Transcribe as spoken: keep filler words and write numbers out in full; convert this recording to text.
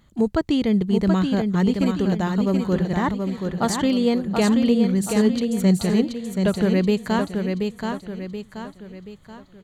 முப்பத்தி இரண்டு வீதமாக அதிகரித்துள்ளதாகவும் கூறுகிறார் ஆஸ்திரேலியன் கேம்பிளிங் ரிசர்ச் சென்டரின் doctor Rebecca Rebecca Rebecca Rebecca